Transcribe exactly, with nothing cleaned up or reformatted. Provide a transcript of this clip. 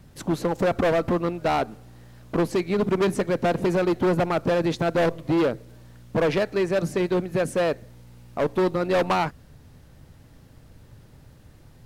Discussão foi aprovada por unanimidade. Prosseguindo, o primeiro secretário fez a leitura da matéria destinada à ordem do dia. Projeto de Lei zero seis de dois mil e dezessete. Autor Daniel Marques.